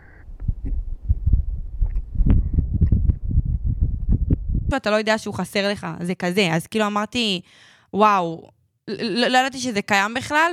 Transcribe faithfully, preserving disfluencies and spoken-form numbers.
ואתה לא יודע שהוא חסר לך, זה כזה. אז כאילו אמרתי, וואו, לא ידעתי שזה קיים בכלל,